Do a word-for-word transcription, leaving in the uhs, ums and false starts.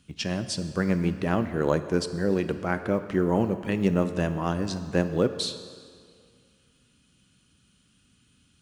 Any chance in bringing me down here like this merely to back up your own opinion of them eyes and them lips?